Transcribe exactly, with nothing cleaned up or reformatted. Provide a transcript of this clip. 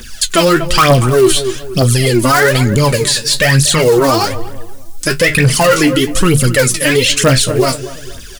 Pillared tiled roofs of the environing buildings stand so awry that they can hardly be proof against any stress or weather.